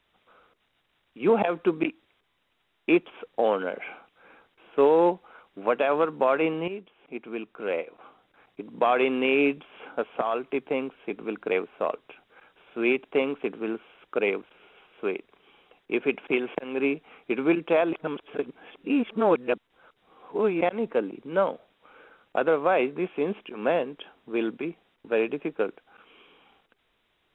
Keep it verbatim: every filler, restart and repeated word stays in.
you have to be its owner. So whatever body needs, it will crave. If body needs salty things, it will crave salt. Sweet things, it will crave sweet. If it feels hungry, it will tell him, no, organically, no. Otherwise, this instrument will be very difficult.